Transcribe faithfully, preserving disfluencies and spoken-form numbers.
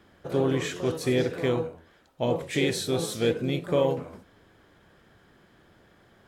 katoliško cerkev, občestvo svetnikov,